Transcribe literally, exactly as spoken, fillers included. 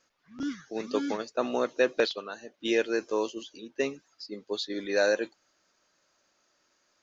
Junto con esta muerte el personaje pierde todos sus ítems, sin posibilidad de recuperación.